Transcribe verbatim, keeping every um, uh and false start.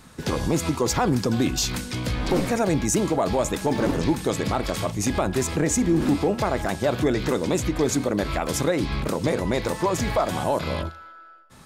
Electrodomésticos Hamilton Beach. Por cada veinticinco balboas de compra en productos de marcas participantes, recibe un cupón para canjear tu electrodoméstico en Supermercados Rey, Romero, Metro Plus y Farmahorro.